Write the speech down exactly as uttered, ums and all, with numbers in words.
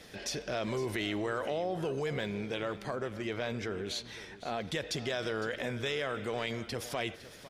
Uh, movie where all the women that are part of the Avengers uh, get together and they are going to fight